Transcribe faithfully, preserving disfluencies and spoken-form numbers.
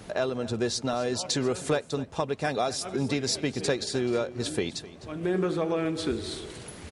element of this now is to reflect on public anger, as indeed the Speaker takes to uh, his feet. On members' allowances.